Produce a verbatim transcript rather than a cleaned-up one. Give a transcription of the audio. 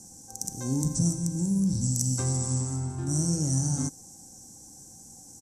upang muli maya